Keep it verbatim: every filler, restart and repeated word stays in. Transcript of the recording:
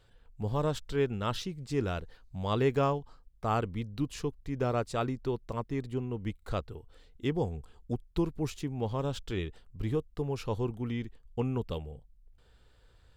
মহারাষ্ট্রের নাসিক জেলার মালেগাঁও তার বিদ্যুৎশক্তি দ্বারা চালিত তাঁতের জন্য বিখ্যাত এবং উত্তর পশ্চিম মহারাষ্ট্রের বৃহত্তম শহরগুলির অন্যতম।